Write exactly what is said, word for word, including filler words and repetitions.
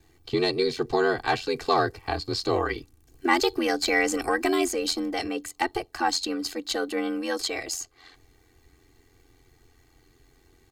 Q net News reporter Ashley Clark has the story. Magic Wheelchair is an organization that makes epic costumes for children in wheelchairs.